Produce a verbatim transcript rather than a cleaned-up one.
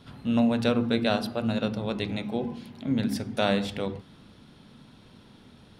नौ हज़ार रुपये के आसपास नजर आता हुआ देखने को मिल सकता है स्टॉक।